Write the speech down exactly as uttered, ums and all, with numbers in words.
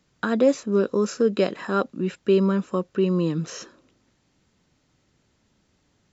others will also get help with payment for premiums